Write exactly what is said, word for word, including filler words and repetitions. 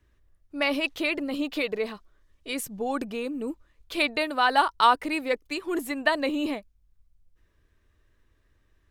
ਮੈਂ ਇਹ ਖੇਡ ਨਹੀਂ ਖੇਡ ਰਿਹਾ ਇਸ ਬੋਰਡ ਗੇਮ ਨੂੰ ਖੇਡਣ ਵਾਲਾ ਆਖਰੀ ਵਿਅਕਤੀ ਹੁਣ ਜ਼ਿੰਦਾ ਨਹੀਂ ਹੈ